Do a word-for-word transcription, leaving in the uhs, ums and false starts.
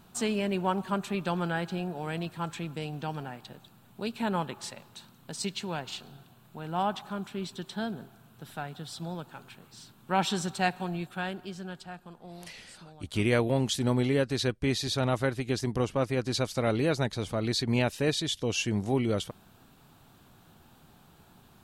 see any one country dominating or any country being dominated. We cannot accept a situation where large countries determine the fate of smaller countries. Russia's attack on Ukraine is an attack on all smaller... Η κυρία Wong στην ομιλία της επίσης αναφέρθηκε στην προσπάθεια της Αυστραλίας να εξασφαλίσει μια θέση στο Συμβούλιο Ασφαλείας.